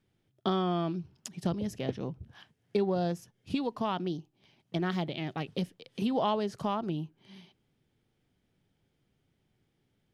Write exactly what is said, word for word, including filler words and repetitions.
Um, he told me a schedule. It was, he would call me and I had to, like, if he would always call me